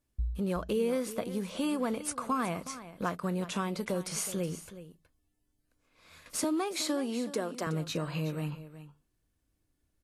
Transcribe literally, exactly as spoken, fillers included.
in your ears that you hear when it's quiet, like when you're trying to go to sleep. So make sure you don't damage your hearing.